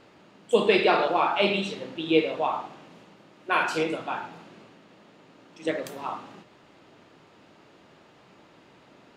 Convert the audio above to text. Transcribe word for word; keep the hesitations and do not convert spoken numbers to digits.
做对调的话 ，A B 写成 B A 的话，那前面怎么办？就加个负号。